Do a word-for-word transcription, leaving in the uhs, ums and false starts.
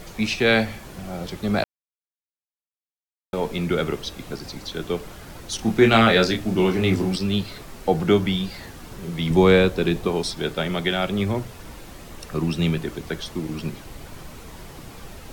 spíše, řekněme, o indoevropských jazycích. Je to skupina jazyků doložených v různých obdobích vývoje, tedy toho světa imaginárního, různými typy textů, různých